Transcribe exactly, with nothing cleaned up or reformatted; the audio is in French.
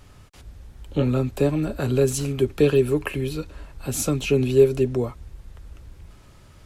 On l'interne à l'asile de Perray-Vaucluse à Sainte-Geneviève-des-Bois.